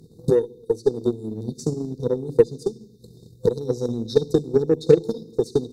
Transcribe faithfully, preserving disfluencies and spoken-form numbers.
Well, it's going to be maximum parameter efficiency. It has an injected rubber toe cap that's going to